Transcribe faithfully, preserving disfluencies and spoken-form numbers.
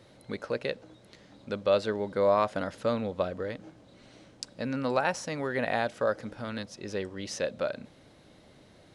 We click it, the buzzer will go off and our phone will vibrate. And then the last thing we're going to add for our components is a reset button.